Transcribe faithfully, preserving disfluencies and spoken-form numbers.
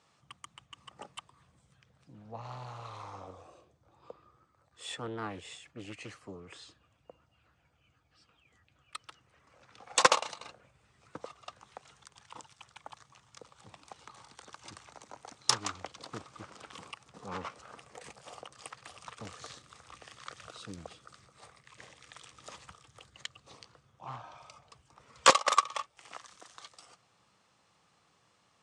Wow, so nice, beautiful. Wow, yes. So nice. Wow.